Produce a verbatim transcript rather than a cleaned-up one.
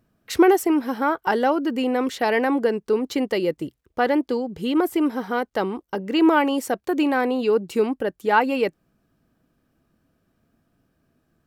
लक्ष्मणसिंहः अलौद् दीनं शरणं गन्तुं चिन्तयति, परन्तु भीमसिंहः तं अग्रिमाणि सप्त दिनानि योद्धुं प्रत्याययत्।